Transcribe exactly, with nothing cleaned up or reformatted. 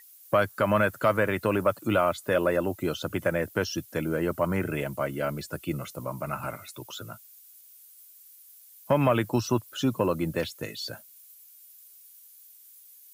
Vaikka monet kaverit olivat yläasteella ja lukiossa pitäneet pössyttelyä jopa mirrien paijaamista kiinnostavampana harrastuksena. Homma oli kussut psykologin testeissä.